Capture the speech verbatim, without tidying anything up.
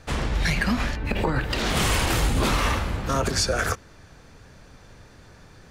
Michael, it worked. Not exactly.